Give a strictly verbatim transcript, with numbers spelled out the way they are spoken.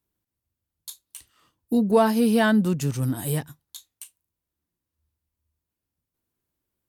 ugwu ahịhịa ndụ juru na ya.